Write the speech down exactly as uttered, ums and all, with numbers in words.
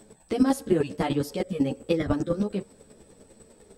Temas prioritarios que atienden el abandono que